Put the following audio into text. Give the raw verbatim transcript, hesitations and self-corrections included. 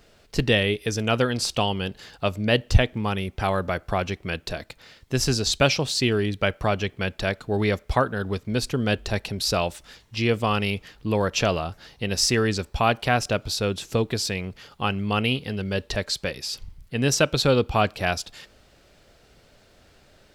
Today is another installment of MedTech Money powered by Project MedTech. This is a special series by Project MedTech where we have partnered with Mister MedTech himself, Giovanni Lauricella, in a series of podcast episodes focusing on money in the MedTech space. In this episode of the podcast,